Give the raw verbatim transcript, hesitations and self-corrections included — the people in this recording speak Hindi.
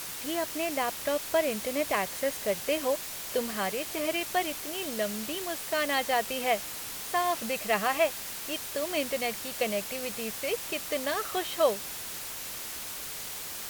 भी अपने लैपटॉप पर इंटरनेट एक्सेस करते हो, तुम्हारे चेहरे पर इतनी लंबी मुस्कान आ जाती है। साफ दिख रहा है कि तुम इंटरनेट की कनेक्टिविटी से कितना खुश हो।